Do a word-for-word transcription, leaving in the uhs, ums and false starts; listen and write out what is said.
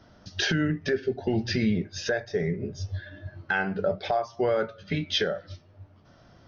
two difficulty settings, and a password feature.